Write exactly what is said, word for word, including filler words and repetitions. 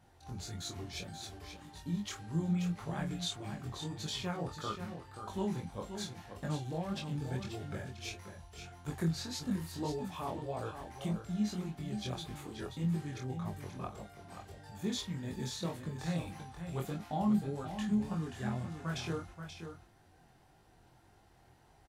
Solutions. Each roomy private suite includes a shower curtain, clothing hooks, and a large individual bench. The consistent flow of hot water can easily be adjusted for your individual comfort level. This unit is self-contained with an onboard two hundred gallon pressure